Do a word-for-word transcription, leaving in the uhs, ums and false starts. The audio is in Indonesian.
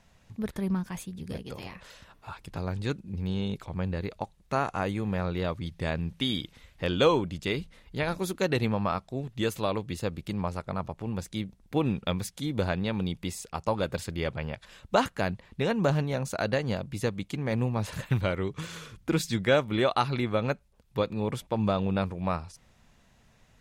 berterima kasih juga. Betul. Gitu ya. Ah, kita lanjut, ini komen dari Okta Ayu Melia Widanti. Hello D J, yang aku suka dari mama aku, dia selalu bisa bikin masakan apapun meskipun eh, meski bahannya menipis atau gak tersedia banyak. Bahkan dengan bahan yang seadanya bisa bikin menu masakan baru. Terus juga beliau ahli banget buat ngurus pembangunan rumah.